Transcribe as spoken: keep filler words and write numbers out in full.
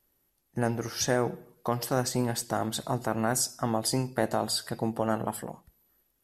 L'androceu consta de cinc estams alternats amb els cinc pètals que componen la flor.